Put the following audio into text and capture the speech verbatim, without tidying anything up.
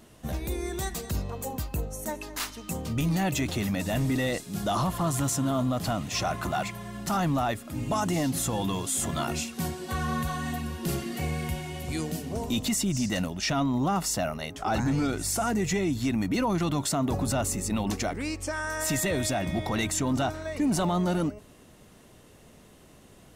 Binlerce kelimeden bile daha fazlasını anlatan şarkılar. Time Life Body and Soul'u sunar. İki C D'den oluşan Love Serenade albümü sadece yirmi bir euro doksan dokuza sizin olacak. Size özel bu koleksiyonda tüm zamanların